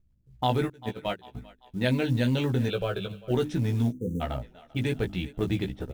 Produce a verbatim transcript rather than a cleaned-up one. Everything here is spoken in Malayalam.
അവരുടെ നിലപാടിലും ഞങ്ങൾ ഞങ്ങളുടെ നിലപാടിലും ഉറച്ചു നിന്നു എന്നാണ് ഇതേപ്പറ്റി പ്രതികരിച്ചത്.